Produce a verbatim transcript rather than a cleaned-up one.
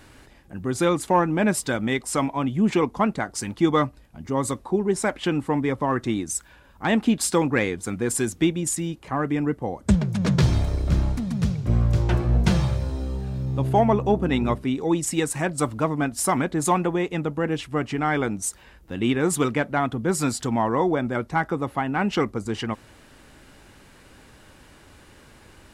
And Brazil's foreign minister makes some unusual contacts in Cuba and draws a cool reception from the authorities. I am Keith Stonegraves, and this is B B C Caribbean Report. The formal opening of the O E C S Heads of Government Summit is underway in the British Virgin Islands. The leaders will get down to business tomorrow when they'll tackle the financial position of